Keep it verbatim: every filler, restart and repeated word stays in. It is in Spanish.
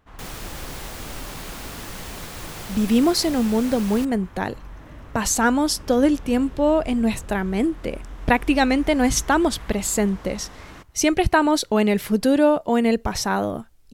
Vivimos en un mundo muy mental. Pasamos todo el tiempo en nuestra mente. Prácticamente no estamos presentes. Siempre estamos o en el futuro o en el pasado.